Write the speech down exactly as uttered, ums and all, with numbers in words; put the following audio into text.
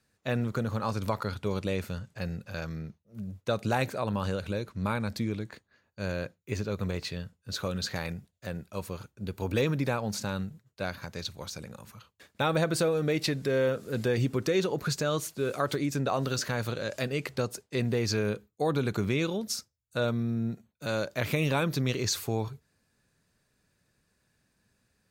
En we kunnen gewoon altijd wakker door het leven. En um, dat lijkt allemaal heel erg leuk. Maar natuurlijk uh, is het ook een beetje een schone schijn. En over de problemen die daar ontstaan, daar gaat deze voorstelling over. Nou, we hebben zo een beetje de, de hypothese opgesteld. De Arthur Eaton, de andere schrijver uh, en ik, dat in deze ordelijke wereld um, uh, er geen ruimte meer is voor